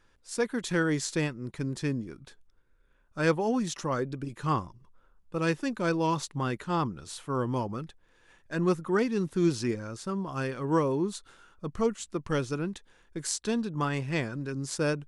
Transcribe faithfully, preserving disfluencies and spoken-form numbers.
Secretary Stanton continued, "I have always tried to be calm, but I think I lost my calmness for a moment, and with great enthusiasm I arose, approached the President, extended my hand, and said,